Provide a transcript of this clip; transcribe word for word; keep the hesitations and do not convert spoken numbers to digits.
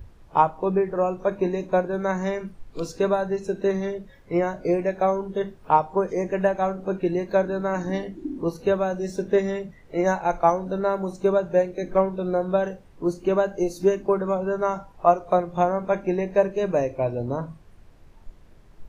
आपको विड्रॉल पर क्लिक कर देना है। उसके बाद देख सकते हैं यहाँ एड अकाउंट, आपको एक अकाउंट पर क्लिक कर देना है। उसके बाद देख सकते हैं यहाँ अकाउंट नाम, उसके बाद बैंक अकाउंट नंबर, उसके बाद एस बी आई कोड भर देना और कन्फर्म पर क्लिक करके बैक आ जाना।